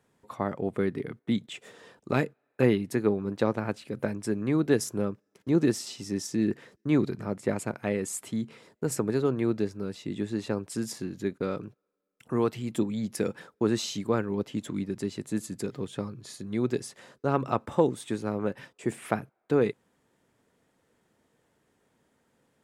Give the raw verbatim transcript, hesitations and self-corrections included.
car over their beach。 来，哎，这个我们教大家几个单字。 nudist 呢， nudist 其实是 nude 然后加上 ist。 那什么叫做 nudist 呢？其实就是像支持这个裸体主义者或是习惯裸体主义的这些支持者都算是 nudist。 那他们 oppose 就是他们去反对